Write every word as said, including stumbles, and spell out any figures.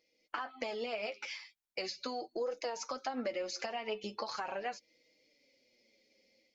Applek ez du urte askotan bere euskararekiko jarreraz aldatu.